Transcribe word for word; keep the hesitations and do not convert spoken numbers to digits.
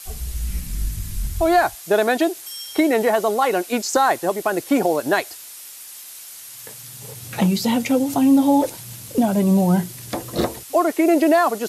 Oh yeah, did I mention? Key Ninja has a light on each side to help you find the keyhole at night. I used to have trouble finding the hole. Not anymore. Order Key Ninja now for just